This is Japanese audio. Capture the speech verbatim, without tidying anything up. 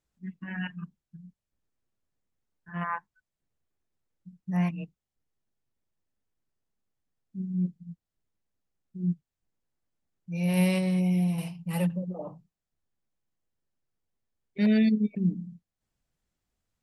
うん、あー、はい。うん、うん、ねえ、なるほど。うん。